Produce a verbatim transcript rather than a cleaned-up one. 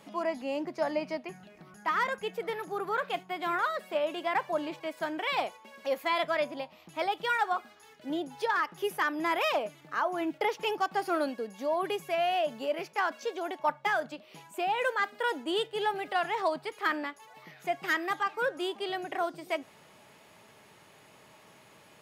पूरे गैंग चलैछति तार किछि दिन पूर्व केते जण सेडिगार पुलिस स्टेशन रे एफआईआर करैथिले हेले कि हबो निज आखि सामना रे आउ इंटरेस्टिंग कथा सुनंतु जोडी से गैरेजटा अछि जोडी कट्टा अछि सेडु मात्र दो किलोमीटर रे होछि थाना से थाना पाखरु दो किलोमीटर होछि से